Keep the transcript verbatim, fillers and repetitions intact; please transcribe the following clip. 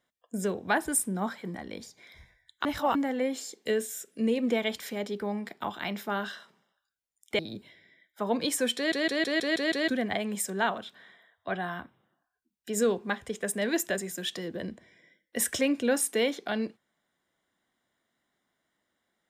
So, was ist noch hinderlich? Auch hinderlich ist neben der Rechtfertigung auch einfach der, warum ich so still, bist du denn eigentlich so laut? Oder wieso macht dich das nervös, dass ich so still bin? Es klingt lustig und